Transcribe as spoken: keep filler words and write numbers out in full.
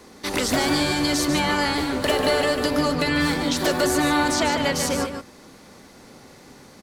Признание не смелое, проберут до глубины, чтобы замолчали все.